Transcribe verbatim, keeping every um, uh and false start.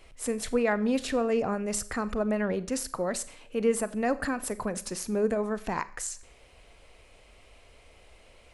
Since we are mutually on this complementary discourse, it is of no consequence to smooth over facts.